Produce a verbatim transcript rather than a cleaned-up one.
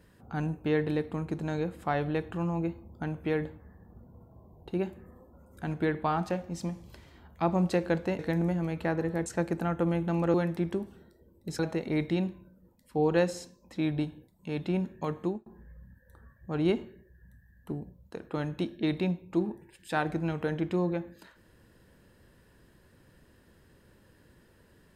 Unpaired electron कितने हो गए, फाइव इलेक्ट्रॉन हो गए अनपेयर्ड, ठीक है, अनपेयर्ड पाँच है इसमें। अब हम चेक करते हैं सेकंड में हमें क्या दे रखा है, इसका कितना एटॉमिक नंबर होगा ट्वेंटी टू, इसका कहते हैं eighteen, four S three D, eighteen और टू और ये टू, ट्वेंटी, एटीन टू चार कितने हो, ट्वेंटी टू हो गया।